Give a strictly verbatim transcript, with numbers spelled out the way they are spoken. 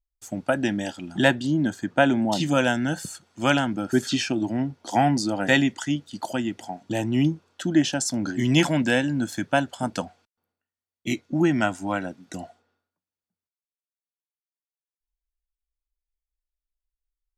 font pas des merles. L'habit ne fait pas le moine. Qui vole un œuf, vole un bœuf. Petit chaudron, grandes oreilles. Tel est pris qui croyait prendre. La nuit, tous les chats sont gris. Une hirondelle ne fait pas le printemps. Et où est ma voix là-dedans ?